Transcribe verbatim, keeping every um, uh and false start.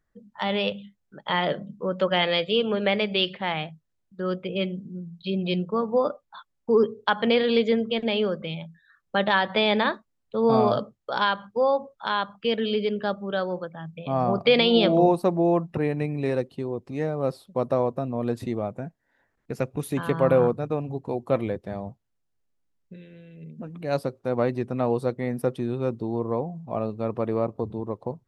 अरे आ, वो तो कहना चाहिए मु- मैंने देखा है दो तीन जिन जिनको वो कु- अपने रिलीजन के नहीं होते हैं, बट आते हैं ना, तो हाँ वो आपको आपके रिलीजन का पूरा वो बताते हैं, हाँ, होते नहीं वो है वो वो। सब वो ट्रेनिंग ले रखी होती है, बस पता होता नॉलेज की बात है कि सब कुछ सीखे पड़े हाँ। होते हैं तो उनको को- कर लेते हैं वो। हम्म। बट क्या सकते हैं भाई, जितना हो सके इन सब चीज़ों से दूर रहो और घर परिवार को दूर रखो।